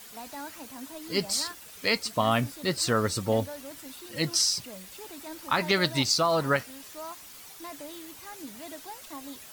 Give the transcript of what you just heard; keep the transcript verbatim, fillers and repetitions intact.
It's it's fine. It's serviceable. It's I give it the solid rec.